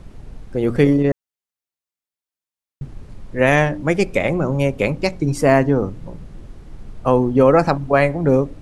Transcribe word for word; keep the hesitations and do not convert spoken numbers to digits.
Còn nhiều khi ra mấy cái cảng mà ông nghe cảng Cát Tiên Sa chưa? Ừ, vô đó tham quan cũng được.